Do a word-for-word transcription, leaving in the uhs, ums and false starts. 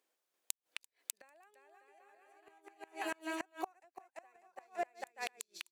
Dalaŋua ya kɔ eƒe ta yi.